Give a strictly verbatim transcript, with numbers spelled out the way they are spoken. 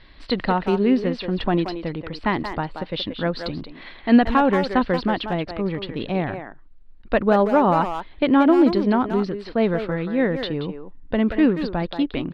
Roasted coffee loses from twenty to thirty percent by sufficient roasting, and the powder suffers much by exposure to the air. But while raw, it not only does not lose its flavor for a year or two, but improves by keeping.